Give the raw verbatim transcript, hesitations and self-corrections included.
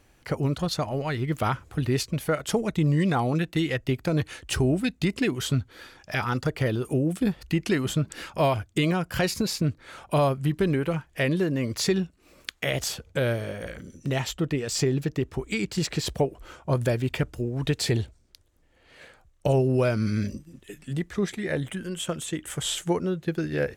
kan undre sig over ikke var på listen før. To af de nye navne, det er digterne Tove Ditlevsen, af andre kaldet Ove Ditlevsen, og Inger Christensen, og vi benytter anledningen til at øh, nærstudere selve det poetiske sprog, og hvad vi kan bruge det til. Og øhm, lige pludselig er lyden sådan set forsvundet, det ved jeg